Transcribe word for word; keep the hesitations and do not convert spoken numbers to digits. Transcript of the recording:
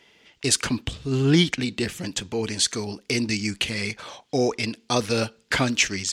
is completely different to boarding school in the U K or in other countries.